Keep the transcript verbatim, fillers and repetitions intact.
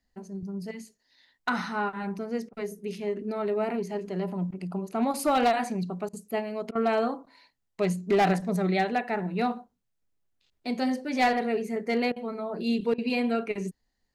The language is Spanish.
Entonces, ajá, entonces pues dije, no, le voy a revisar el teléfono, porque como estamos solas y mis papás están en otro lado, pues la responsabilidad la cargo yo. Entonces pues ya le revisé el teléfono y voy viendo que